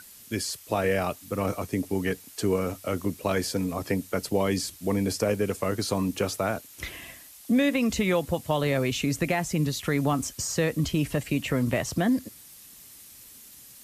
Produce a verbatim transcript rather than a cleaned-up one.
this play out, but I, I think we'll get to a, a good place, and I think that's why he's wanting to stay there, to focus on just that. Moving to your portfolio issues, the gas industry wants certainty for future investment.